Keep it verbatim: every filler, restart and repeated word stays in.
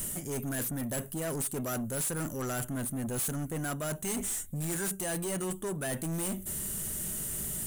एक मैच में डक किया, उसके बाद दस रन और लास्ट मैच में दस रन पे नाबाद थे। नीरज त्यागी है दोस्तों बैटिंग में